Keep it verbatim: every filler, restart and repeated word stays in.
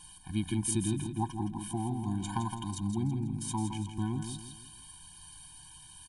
Have you considered what will befall those half-dozen women in the soldiers' berths?